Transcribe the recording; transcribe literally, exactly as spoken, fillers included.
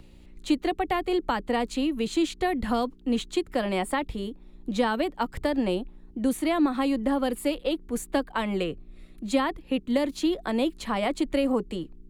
चित्रपटातील पात्राची विशिष्ट ढब निश्चित करण्यासाठी जावेद अख्तरने दुसऱ्या महायुद्धावरचे एक पुस्तक आणले, ज्यात हिटलरची अनेक छायाचित्रे होती.